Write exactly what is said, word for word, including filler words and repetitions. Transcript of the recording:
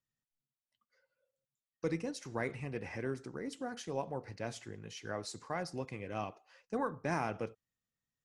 But against right-handed hitters, the Rays were actually a lot more pedestrian this year. I was surprised looking it up. They weren't bad, but